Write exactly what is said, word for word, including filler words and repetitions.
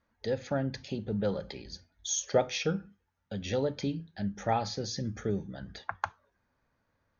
different capabilities: structure, agility, and process improvement.